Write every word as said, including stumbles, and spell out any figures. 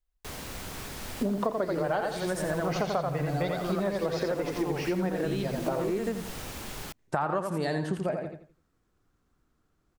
Un cop alliberats, no se sap ben bé quina és la seva distribució mediambiental. تعرفني يعني نشوف بقى